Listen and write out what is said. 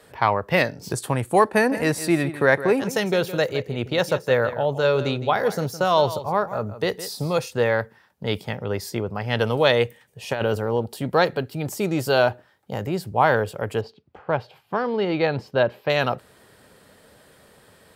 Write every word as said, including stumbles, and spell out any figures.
power pins. This twenty-four pin is seated correctly. And same goes for that eight pin E P S up there, although the wires themselves are a bit smushed there. Now you can't really see with my hand in the way. The shadows are a little too bright, but you can see these, uh, yeah, these wires are just pressed firmly against that fan up.